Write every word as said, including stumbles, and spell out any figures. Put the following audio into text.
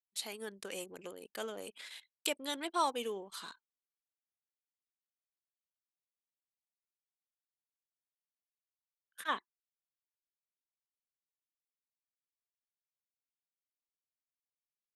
ใช้เงินตัวเองหมดเลย ก็เลยเก็บเงินไม่พอไปดูค่ะ ค่ะ